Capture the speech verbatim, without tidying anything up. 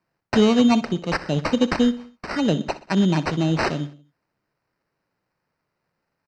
drawing on people's creativity, talent and imagination.